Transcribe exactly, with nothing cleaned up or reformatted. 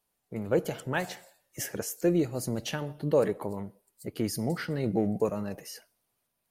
Він витяг меч і схрестив його з мечем Тодоріковим, який змушений був боронитися.